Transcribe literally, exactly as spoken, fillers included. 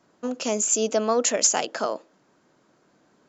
One can see the motorcycle.